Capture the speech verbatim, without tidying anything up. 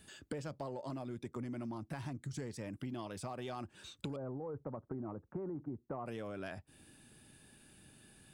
pesäpalloanalyytikko nimenomaan tähän kyseiseen finaalisarjaan. Tulee loistavat finaalit, Kelikin tarjoilee.